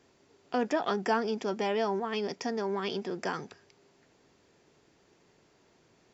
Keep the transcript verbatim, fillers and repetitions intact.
A drop of gunk into a barrel of wine will turn the wine into gunk